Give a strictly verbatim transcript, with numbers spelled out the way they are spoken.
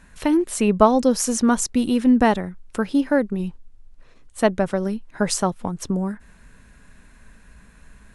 "Fancy Baldos's must be even better, for he heard me," said Beverly, herself once more.